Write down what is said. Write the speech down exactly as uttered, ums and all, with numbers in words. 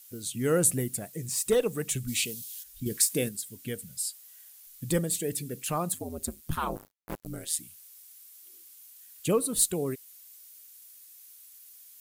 Years later, instead of retribution, he extends forgiveness, demonstrating the transformative power of mercy. Joseph's story